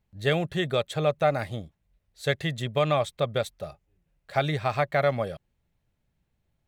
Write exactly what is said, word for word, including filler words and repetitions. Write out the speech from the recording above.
ଯେଉଁଠି ଗଛଲତା ନାହିଁ, ସେଠି ଜୀବନ ଅସ୍ତବ୍ୟସ୍ତ, ଖାଲି ହାହାକାରମୟ ।